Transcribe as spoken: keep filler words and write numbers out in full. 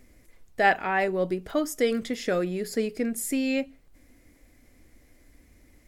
that I will be posting to show you so you can see